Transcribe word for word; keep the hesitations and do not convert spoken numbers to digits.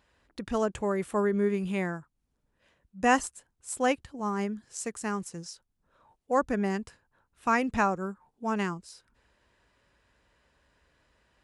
depilatory for removing hair. Best slaked lime, six ounces. Orpiment, fine powder, one ounce.